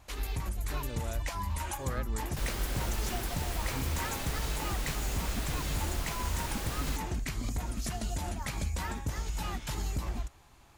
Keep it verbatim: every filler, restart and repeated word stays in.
On the left. Poor Edwards.